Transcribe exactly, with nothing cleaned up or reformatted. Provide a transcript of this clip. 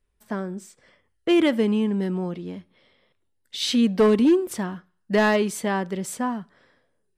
Constans îi reveni în memorie și dorința de a-i se adresa